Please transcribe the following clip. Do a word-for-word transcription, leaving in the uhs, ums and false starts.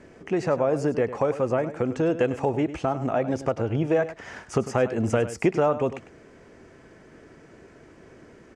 möglicherweise der Käufer sein könnte, denn V W plant ein eigenes Batteriewerk zurzeit in Salzgitter. Dort